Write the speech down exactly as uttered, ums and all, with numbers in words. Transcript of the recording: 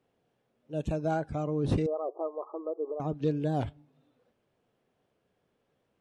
نتذاكر سيرة محمد بن عبد الله